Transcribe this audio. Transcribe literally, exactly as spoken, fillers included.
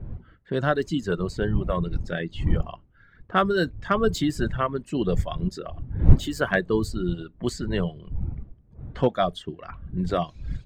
所以他的记者都深入到那个灾区啊。他们的他们其实他们住的房子啊，其实还都是不是那种透嘎厝啦，你知道，